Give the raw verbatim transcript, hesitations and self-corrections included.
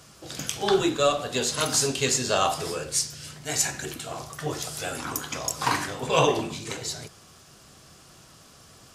All we got are just hugs and kisses afterwards. That's a good dog. Oh, it's a very good dog. Oh, yes.